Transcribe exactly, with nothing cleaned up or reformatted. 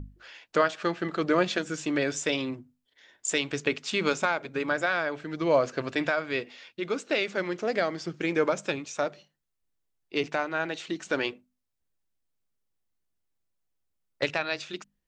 Então acho que foi um filme que eu dei uma chance, assim, meio sem, sem perspectiva, sabe? Dei mais, ah, é um filme do Oscar, vou tentar ver. E gostei, foi muito legal, me surpreendeu bastante, sabe? Ele tá na Netflix também. Ele tá na Netflix.